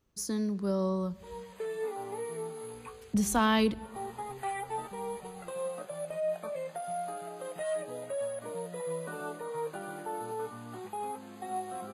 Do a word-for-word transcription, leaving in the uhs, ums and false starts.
person will decide